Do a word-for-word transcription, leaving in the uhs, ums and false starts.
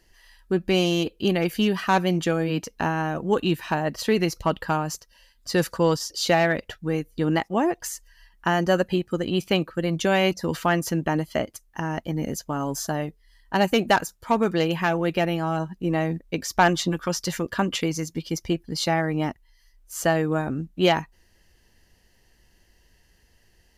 would be, you know, if you have enjoyed uh, what you've heard through this podcast, to, of course, share it with your networks and other people that you think would enjoy it or find some benefit uh, in it as well. So, and I think that's probably how we're getting our, you know, expansion across different countries, is because people are sharing it. So, um, yeah.